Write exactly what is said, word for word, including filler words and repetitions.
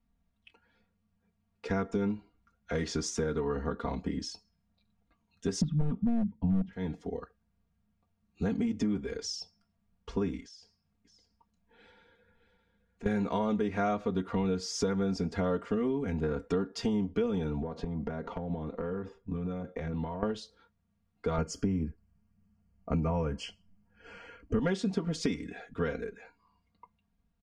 "Captain," Aisha said over her compiece, "this is what we've all trained for. Let me do this, please." Then, on behalf of the Cronus seven's entire crew and the thirteen billion watching back home on Earth, Luna, and Mars, Godspeed. Acknowledge. Permission to proceed granted.